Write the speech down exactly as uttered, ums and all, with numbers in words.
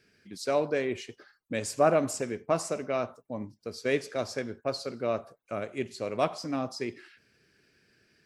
zaudējuši. Mēs varam sevi pasargāt, un tas veids, kā sevi pasargāt, ir caur vakcināciju.